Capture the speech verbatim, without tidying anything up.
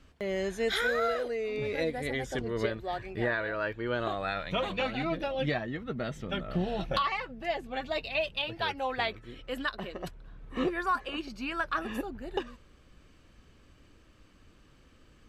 Is it's Lily, oh God, aka Superwoman. Yeah, we were like, we went all out. And no, no, you have that like. Yeah, you have the best one. The though. Cool thing. I have this, but it's like ain't, ain't got no like. It's not okay. Here's all H D. Like I look so good in it.